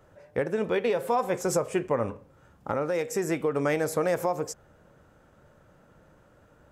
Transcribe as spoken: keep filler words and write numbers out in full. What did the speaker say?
எடுத்துன்னு போயிட்டு f of x substitute பண்ணணும். அதனால தான் x is equal to minus one f of x